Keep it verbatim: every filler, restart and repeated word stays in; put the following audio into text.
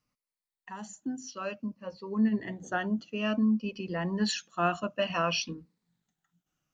Erstens sollten Personen entsandt werden, die die Landessprache beherrschen.